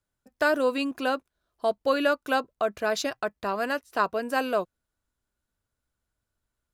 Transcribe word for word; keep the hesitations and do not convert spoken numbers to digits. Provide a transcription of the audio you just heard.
Jakarta rowing club हो पयलो club अठराशे अठ्ठावन त स्थापन जाल्लो.